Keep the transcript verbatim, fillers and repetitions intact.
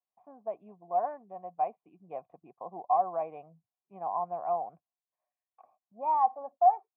lessons that you've learned and advice that you can give to people who are writing, you know, on their own? Yeah, so the first